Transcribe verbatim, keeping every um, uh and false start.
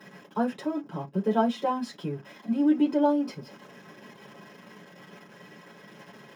I've told Papa that I should ask you, and he would be delighted.